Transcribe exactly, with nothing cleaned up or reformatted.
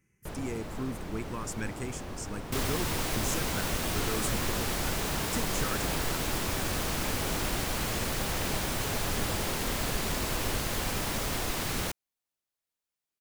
F D A-approved weight loss medications like Wegovy and Zepbound for those who don't. Take charge of it.